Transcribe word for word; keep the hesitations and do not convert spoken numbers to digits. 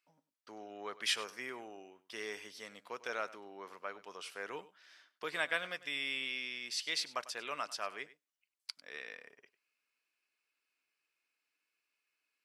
του επεισοδίου και γενικότερα του ευρωπαϊκού ποδοσφαίρου, που έχει να κάνει με τη σχέση Μπαρτσελώνα-Τσάβη. Ε,